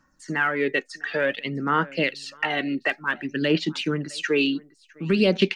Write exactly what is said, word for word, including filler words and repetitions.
scenario that's occurred in the market um, that might be related to your industry, re-educate